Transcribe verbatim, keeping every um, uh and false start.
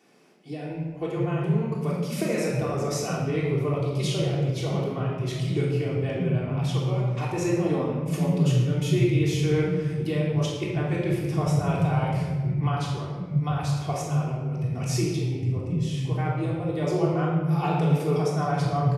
ilyen hagyományunk, vagy kifejezetten az a szándék, hogy valaki kisajátítsa a hagyományt és kilökjön belőle másokat. Hát ez egy nagyon fontos különbség, és ugye most éppen Petőfit használták, máskor mást használnak, mint egy nagy Széchenyi divat is korábbiakban. Ugye az Orbán általi felhasználásnak